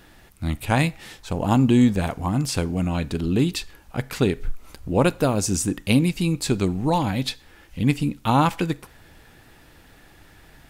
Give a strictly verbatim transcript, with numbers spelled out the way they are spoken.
Okay, so I'll undo that one. So when I delete a clip, what it does is that anything to the right, anything after the